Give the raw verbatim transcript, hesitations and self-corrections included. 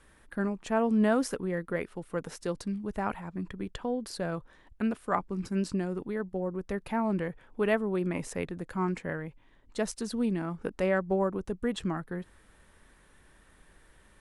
Colonel Chettle knows that we are grateful for the Stilton without having to be told so, and the Froplinsons know that we are bored with their calendar, whatever we may say to the contrary, just as we know that they are bored with the bridge markers.